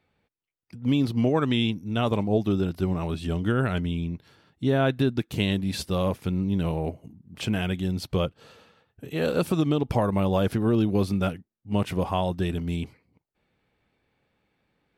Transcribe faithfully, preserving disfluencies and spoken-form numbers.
it means more to me now that I'm older than it did when I was younger. I mean, yeah, I did the candy stuff and, you know, shenanigans, but yeah, for the middle part of my life, it really wasn't that much of a holiday to me.